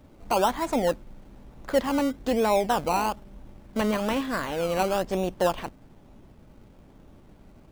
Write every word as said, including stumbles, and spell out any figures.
แต่ว่าถ้าสมมติคือถ้ามันกินเราแบบว่ามันยังไม่หายอะไรเงี้ยเราเราจะมีตัวถัด